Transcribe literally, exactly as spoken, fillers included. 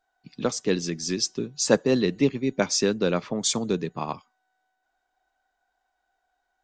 lorsqu'elles existent, s'appellent les dérivées partielles de la fonction de départ.